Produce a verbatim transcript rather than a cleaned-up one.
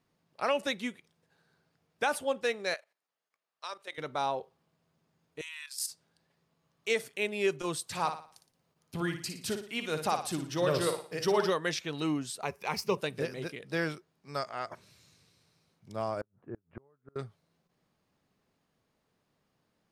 I don't think you. That's one thing that I'm thinking about is if any of those top three, te- two, even the top two, Georgia, no, it, Georgia or Michigan lose, I I still think they make it. There's no, I, no. If Georgia,